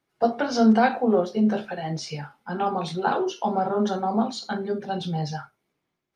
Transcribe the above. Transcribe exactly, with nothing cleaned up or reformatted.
Pot presentar colors d'interferència, anòmals blaus o marrons anòmals en llum transmesa.